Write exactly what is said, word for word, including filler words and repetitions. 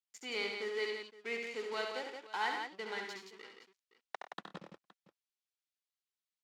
Sí, este es del Bridgewater al de Manchester.